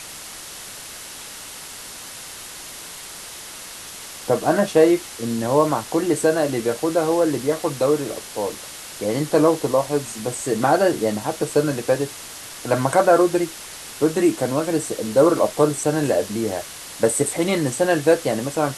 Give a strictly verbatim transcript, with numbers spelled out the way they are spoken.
طب انا شايف ان هو مع كل سنة اللي بياخدها هو اللي بياخد دوري الابطال. يعني انت لو تلاحظ بس ما عدا يعني حتى السنة اللي فاتت لما خدها رودري. رودري كان واخد الس- دوري الابطال السنة اللي قبليها. بس في حين ان السنة اللي فاتت يعني مثلا